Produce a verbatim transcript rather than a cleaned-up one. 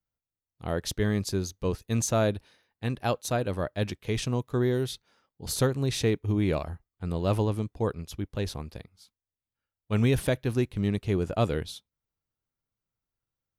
Our experiences, both inside and outside of our educational careers, will certainly shape who we are and the level of importance we place on things. When we effectively communicate with others,